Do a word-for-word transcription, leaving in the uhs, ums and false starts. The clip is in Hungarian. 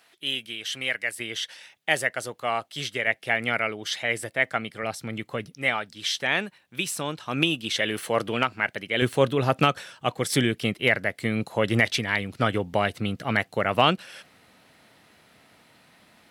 égés, mérgezés, ezek azok a kisgyerekkel nyaralós helyzetek, amikről azt mondjuk, hogy ne adj Isten, viszont ha mégis előfordulnak, már pedig előfordulhatnak, akkor szülőként érdekünk, hogy ne csináljunk nagyobb bajt, mint amekkora van.